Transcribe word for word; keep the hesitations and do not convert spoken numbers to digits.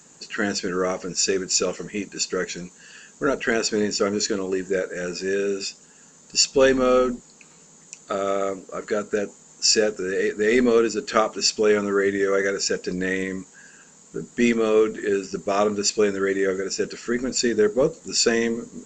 the transmitter off and save itself from heat destruction. We're not transmitting, so I'm just going to leave that as is. Display mode, uh, I've got that set. The A, the A mode is the top display on the radio. I got it set to name. The B mode is the bottom display on the radio. I've got it set to frequency. They're both the same